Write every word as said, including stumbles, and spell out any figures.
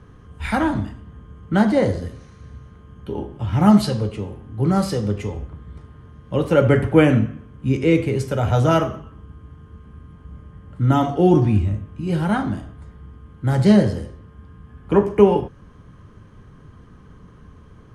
हराम है, नाजायज़ है। तो हराम से बचो, गुनाह से बचो। और इस तरह बिटकॉइन ये एक है, इस तरह हज़ार नाम और भी हैं, ये हराम है, नाजायज़ है। क्रिप्टो